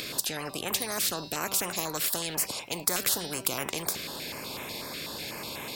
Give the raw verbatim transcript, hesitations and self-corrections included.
during the International Boxing Hall of Fame's induction weekend in